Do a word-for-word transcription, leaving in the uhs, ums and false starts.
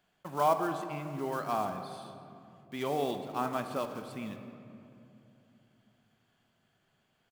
Robbers in your eyes. Behold, I myself have seen it.